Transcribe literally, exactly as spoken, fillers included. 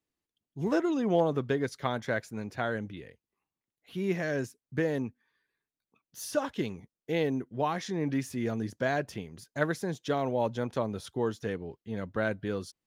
literally one of the biggest contracts in the entire N B A. He has been sucking in Washington, D C on these bad teams ever since John Wall jumped on the scores table. You know, Brad Beal's